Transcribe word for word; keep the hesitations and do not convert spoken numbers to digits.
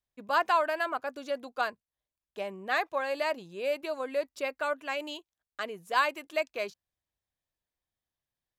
अजिबात आवडना म्हाका तुजें दुकान. केन्नाय पळयल्यार येद्यो व्हडल्यो चेकआवट लायनी आनी जाय तितले कॅश